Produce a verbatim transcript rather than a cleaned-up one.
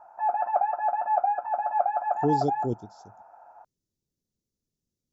Коза котится.